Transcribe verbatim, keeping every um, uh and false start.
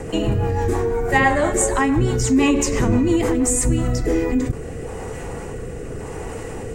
Fellows I meet may tell me I'm sweet and